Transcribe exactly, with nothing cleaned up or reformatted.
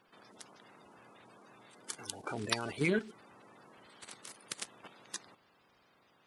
And we'll come down here.